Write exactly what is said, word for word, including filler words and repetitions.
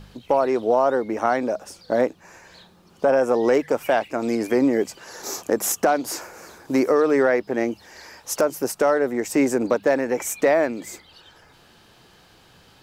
body of water behind us, right? That has a lake effect on these vineyards. It stunts the early ripening, stunts the start of your season, but then it extends